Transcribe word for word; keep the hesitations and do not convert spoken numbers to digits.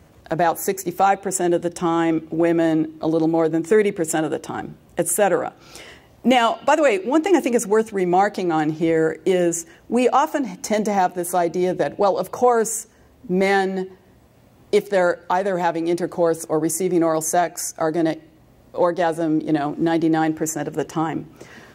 about sixty-five percent of the time, women a little more than thirty percent of the time, et cetera. Now, by the way, one thing I think is worth remarking on here is we often tend to have this idea that, well, of course, men, if they're either having intercourse or receiving oral sex, are going to orgasm, you know, ninety-nine percent of the time.